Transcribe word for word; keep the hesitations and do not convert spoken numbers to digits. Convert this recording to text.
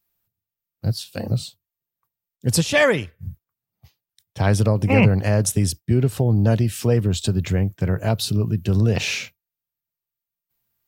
That's famous. It's a sherry. Ties it all together mm. and adds these beautiful nutty flavors to the drink that are absolutely delish.